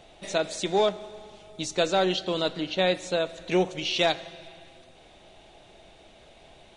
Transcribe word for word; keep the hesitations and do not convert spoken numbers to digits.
от всего и сказали, что он отличается в трех вещах.